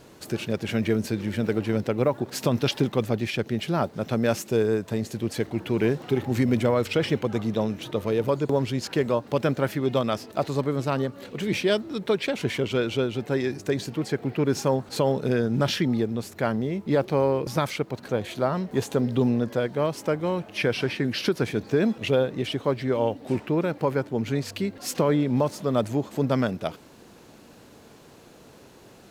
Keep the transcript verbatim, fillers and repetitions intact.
stycznia tysiąc dziewięćset dziewięćdziesiątego dziewiątego roku, stąd też tylko dwadzieścia pięć lat. Natomiast te instytucje kultury, o których mówimy, działały wcześniej pod egidą czy to wojewody łomżyńskiego, potem trafiły do nas. A to zobowiązanie, oczywiście ja to cieszę się, że, że, że te, te instytucje kultury są, są naszymi jednostkami. Ja to zawsze podkreślam. Jestem dumny tego, z tego, cieszę się i szczycę się tym, że jeśli chodzi o kulturę, powiat łomżyński stoi mocno na dwóch fundamentach.